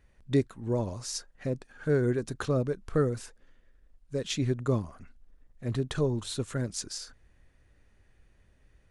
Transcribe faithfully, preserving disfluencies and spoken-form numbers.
Dick Ross had heard at the club at Perth that she had gone, and had told Sir Francis.